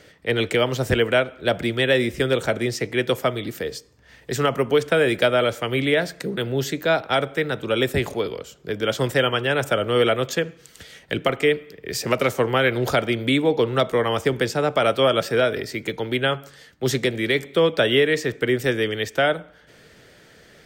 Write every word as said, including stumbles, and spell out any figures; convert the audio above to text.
en el que vamos a celebrar la primera edición del Jardín Secreto Family Fest. Es una propuesta dedicada a las familias que une música, arte, naturaleza y juegos. Desde las once de la mañana hasta las nueve de la noche, el parque se va a transformar en un jardín vivo con una programación pensada para todas las edades y que combina música en directo, talleres, experiencias de bienestar.